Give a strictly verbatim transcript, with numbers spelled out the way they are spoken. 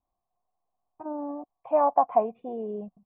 Ừm, theo ta thấy thì